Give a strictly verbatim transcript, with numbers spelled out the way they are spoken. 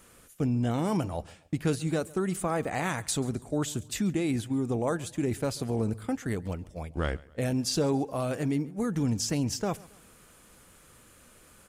phenomenal because you got thirty-five acts over the course of two days. We were the largest two-day festival in the country at one point. Right. And so, uh, I mean, we're doing insane stuff.